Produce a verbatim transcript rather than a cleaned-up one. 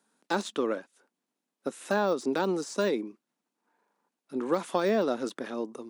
Astoreth, a thousand and the same, and Raphaela has beheld them.